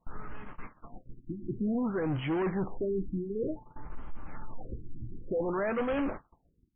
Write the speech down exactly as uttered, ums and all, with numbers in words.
Hughes and Georgia Saint Pierre. Kevin Randleman,